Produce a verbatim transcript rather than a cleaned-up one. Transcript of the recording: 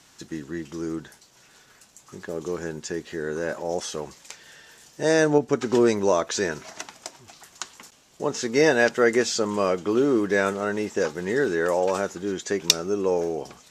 to be re-glued. I think I'll go ahead and take care of that also. And we'll put the gluing blocks in. Once again, after I get some uh, glue down underneath that veneer there, all I have to do is take my little old